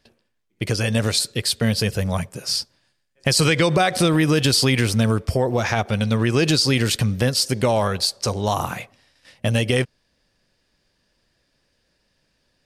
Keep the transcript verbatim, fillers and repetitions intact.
because they never experienced anything like this. And so they go back to the religious leaders and they report what happened. And the religious leaders convinced the guards to lie. And they gave